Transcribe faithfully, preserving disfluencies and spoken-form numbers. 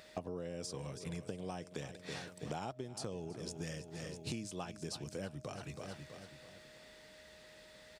Alvarez or anything like that. What I've been told is that he's like this with everybody.